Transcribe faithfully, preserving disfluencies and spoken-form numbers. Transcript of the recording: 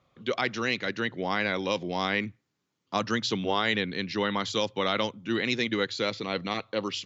I drink. I drink wine. I love wine. I'll drink some wine and enjoy myself, but I don't do anything to excess, and I've not ever